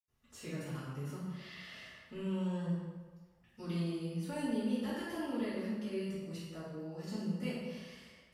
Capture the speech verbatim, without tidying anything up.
제가 잘 안 돼서. 음, 우리 소연님이 따뜻한 노래를 함께 듣고 싶다고 하셨는데